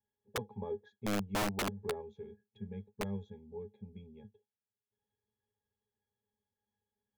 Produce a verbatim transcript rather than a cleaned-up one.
Bookmarks in your web browser to make browsing more convenient.